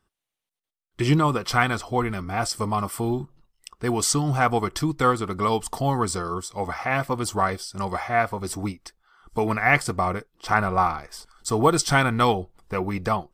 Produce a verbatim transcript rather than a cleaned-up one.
Did you know that China is hoarding a massive amount of food? They will soon have over two-thirds of the globe's corn reserves, over half of its rice, and over half of its wheat. But when asked about it, China lies. So what does China know that we don't?